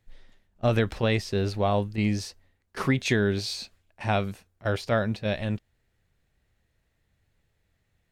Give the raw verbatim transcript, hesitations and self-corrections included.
other places while these creatures have are starting to enter.